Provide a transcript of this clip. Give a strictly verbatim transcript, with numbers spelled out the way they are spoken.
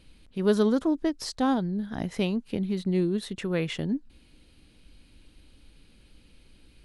He was a little bit stunned, I think, in his new situation.